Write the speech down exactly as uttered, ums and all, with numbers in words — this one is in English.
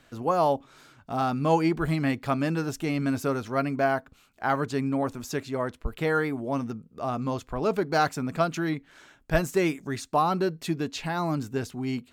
as well. Uh, Mo Ibrahim had come into this game, Minnesota's running back, averaging north of six yards per carry, one of the uh, most prolific backs in the country. Penn State responded to the challenge this week